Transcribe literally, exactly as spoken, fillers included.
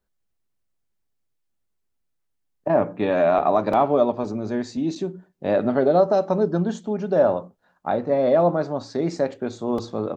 É, porque ela grava ela fazendo exercício. É, na verdade, ela tá, tá dentro do estúdio dela. Aí tem ela mais umas seis, sete pessoas fa-